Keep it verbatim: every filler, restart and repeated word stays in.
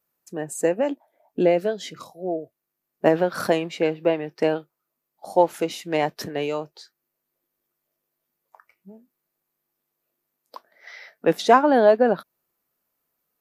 מהסבל לעבר שחרור, לעבר חיים שיש בהם יותר חופש מהתניות. ואפשר לרגע